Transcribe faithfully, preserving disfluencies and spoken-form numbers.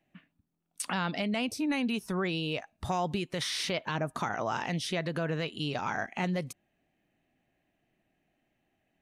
Um, in nineteen ninety-three, Paul beat the shit out of Carla and she had to go to the E R. And the